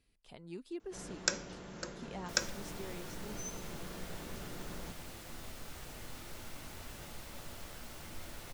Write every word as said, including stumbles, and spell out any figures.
Can you keep a secret? He asked mysteriously.